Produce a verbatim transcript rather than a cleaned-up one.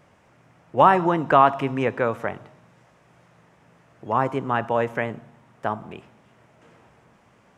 Why wouldn't God give me a girlfriend? Why did my boyfriend dump me?